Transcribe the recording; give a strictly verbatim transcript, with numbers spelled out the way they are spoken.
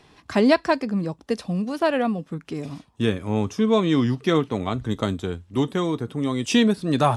간략하게 그럼 역대 정부 사례를 한번 볼게요. 예, 어, 출범 이후 육 개월 동안 그러니까 이제 노태우 대통령이 취임했습니다.